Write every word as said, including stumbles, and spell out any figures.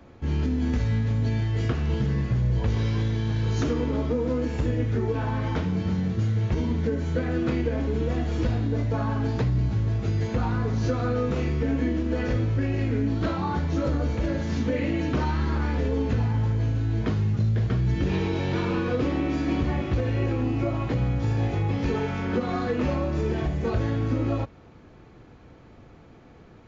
Sono voce tua, toutes belle de l'Est de Paris. Par le sol, les calunes, les filles, dans tout ce que je vais là.